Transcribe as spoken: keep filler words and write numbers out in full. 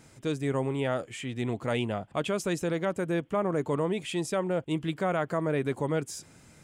din România și din Ucraina. Aceasta este legată de planul economic și înseamnă implicarea Camerei de Comerț